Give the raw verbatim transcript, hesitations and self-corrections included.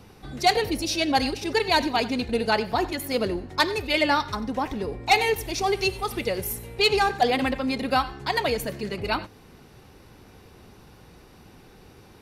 General physician మరియు sugar వ్యాధి వైద్య నిపుణులు గారి వైద్య సేవలు అన్ని వేళలా అందుబాటులో. ఎన్ఎల్ స్పెషాలిటీ హాస్పిటల్స్, పీవీఆర్ కళ్యాణ మండపం ఎదురుగా, అన్నమయ్య సర్కిల్ దగ్గర.